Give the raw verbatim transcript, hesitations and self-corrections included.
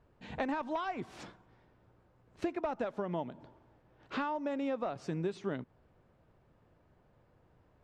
and have life. Think about that for a moment. How many of us in this room